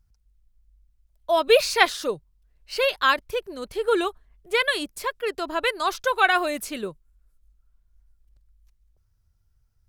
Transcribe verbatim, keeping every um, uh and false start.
অবিশ্বাস্য! সেই আর্থিক নথিগুলো যেন ইচ্ছাকৃতভাবে নষ্ট করা হয়েছিল!